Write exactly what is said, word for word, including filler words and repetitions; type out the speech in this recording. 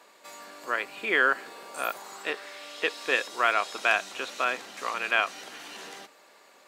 right here, uh, it, it fit right off the bat just by drawing it out.